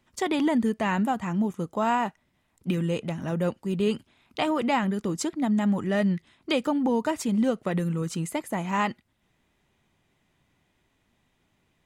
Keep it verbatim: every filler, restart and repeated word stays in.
cho đến lần thứ tám vào tháng một vừa qua. Điều lệ Đảng Lao động quy định, Đại hội Đảng được tổ chức năm năm một lần để công bố các chiến lược và đường lối chính sách dài hạn.